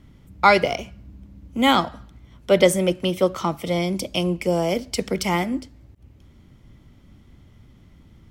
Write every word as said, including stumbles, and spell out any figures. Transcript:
Are they? No. But does it make me feel confident and good to pretend?